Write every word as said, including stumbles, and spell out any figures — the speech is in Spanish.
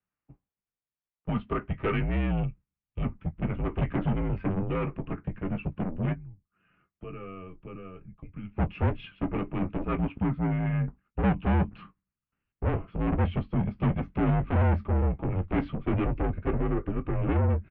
Puedes practicar en él. Tienes una aplicación en el celular para practicar, es súper bueno. Para, para cumplir el foot switch, o sea, para poder empezar después de Bluetooth. Oh, estoy, estoy, estoy feliz con, con el peso, o sea, ya no tengo que cargar la pelota en el